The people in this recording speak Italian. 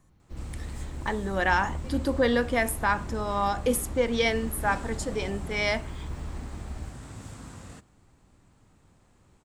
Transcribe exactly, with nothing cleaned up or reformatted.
Allora, tutto quello che è stato esperienza precedente